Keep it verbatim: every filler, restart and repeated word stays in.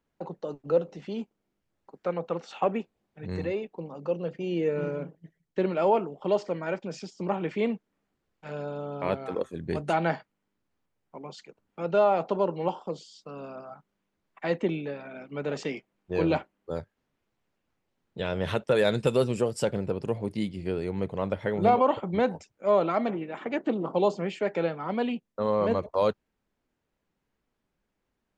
كنت اجرت فيه، كنت انا وثلاثه اصحابي من امم. ابتدائي، كنا اجرنا فيه آه، الترم الاول، وخلاص لما عرفنا السيستم راح لفين قعدت بقى آه، في البيت. ودعناه خلاص كده. فده يعتبر ملخص آه، حياتي المدرسيه جامد. كلها. يعني حتى يعني انت دلوقتي مش واخد سكن، انت بتروح وتيجي كده يوم ما يكون عندك حاجه لا مهمه بروح بمد، اه العملي الحاجات اللي خلاص مفيش فيها كلام عملي. انما ما مد. بتقعدش.